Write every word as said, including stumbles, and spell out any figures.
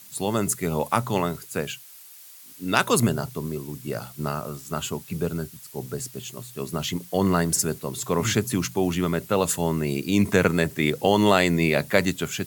slovenského, ako len chceš. Ako sme na tom my ľudia na, s našou kybernetickou bezpečnosťou, s našim online svetom? Skoro všetci už používame telefóny, internety, online a kadečo všetko.